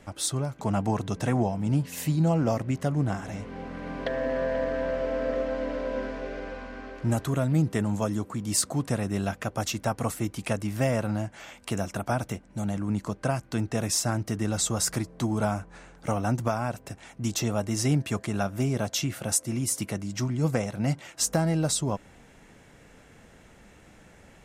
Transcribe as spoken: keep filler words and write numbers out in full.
Capsula con a bordo tre uomini fino all'orbita lunare. Naturalmente non voglio qui discutere della capacità profetica di Verne, che d'altra parte non è l'unico tratto interessante della sua scrittura. Roland Barthes diceva ad esempio che la vera cifra stilistica di Giulio Verne sta nella sua